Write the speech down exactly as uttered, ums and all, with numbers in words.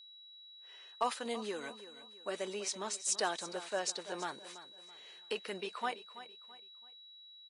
Often in Europe, where the lease must start on the first of the month, it can be quite